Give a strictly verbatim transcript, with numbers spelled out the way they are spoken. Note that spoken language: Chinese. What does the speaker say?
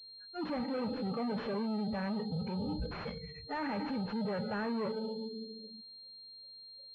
目前可以提供的收益率大概是 一点五 percent。大家还记不记得八月